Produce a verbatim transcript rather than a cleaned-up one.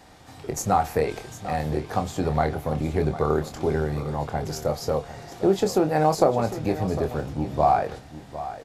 it's not fake, it's not and fake. It comes through the microphone. You hear the birds twittering and all kinds of stuff. So it was just, and also I wanted to give him a different vibe.